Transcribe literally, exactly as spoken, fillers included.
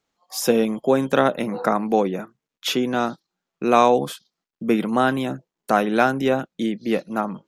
Se encuentra en Camboya, China, Laos, Birmania, Tailandia y Vietnam.